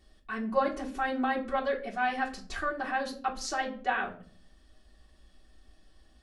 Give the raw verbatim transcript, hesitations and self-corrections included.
I'm going to find my brother if I have to turn the house upside down.